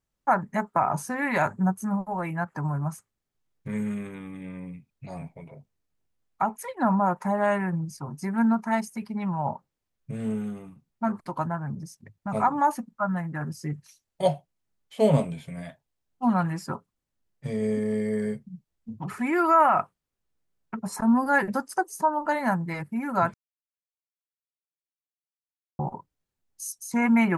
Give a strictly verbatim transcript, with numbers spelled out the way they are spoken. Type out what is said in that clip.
まあ、やっぱ、それよりは夏の方がいいなって思います。うーん、なるほど。暑いのはまだ耐えられるんですよ。自分の体質的にも、うーん、なんとかなるんですね。なんか、あんはい。ま汗かかないんで、私。あ、そうなんですね。そうなんですよ。へえ、冬が、やっぱ寒がり、どっちかって寒がりなんで、冬が生命力